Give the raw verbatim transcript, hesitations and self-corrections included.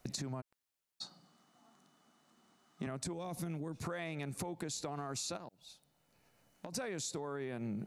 too much. You know, too often we're praying and focused on ourselves. I'll tell you a story, and